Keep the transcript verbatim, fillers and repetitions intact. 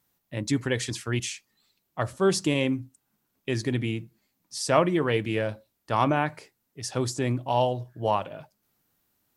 and do predictions for each. Our first game is going to be Saudi Arabia. Domac is hosting Al Wada.